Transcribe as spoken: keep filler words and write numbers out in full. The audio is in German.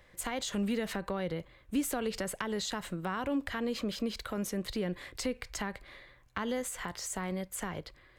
Zeit schon wieder vergeude. Wie soll ich das alles schaffen? Warum kann ich mich nicht konzentrieren? Tick, tack. Alles hat seine Zeit.